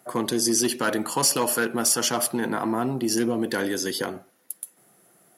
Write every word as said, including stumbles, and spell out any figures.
konnte sie sich bei den Crosslauf-Weltmeisterschaften in Amman die Silbermedaille sichern.